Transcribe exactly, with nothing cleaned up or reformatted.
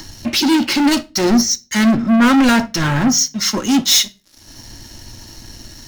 P D connectors and marmalade dies for each